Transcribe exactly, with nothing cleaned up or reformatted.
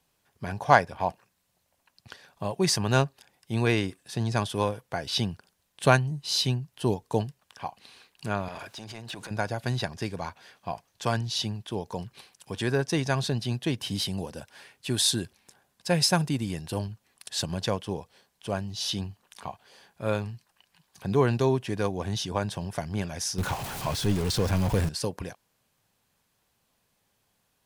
蛮快的哈。呃，为什么呢？因为圣经上说百姓专心做工。好，那今天就跟大家分享这个吧。好，专心做工。我觉得这一章圣经最提醒我的，就是在上帝的眼中，什么叫做专心？好，嗯。很多人都觉得我很喜欢从反面来思考，好，所以有的时候他们会很受不了。